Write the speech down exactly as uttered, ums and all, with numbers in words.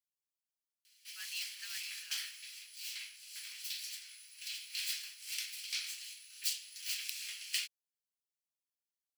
Venim de Beniflà.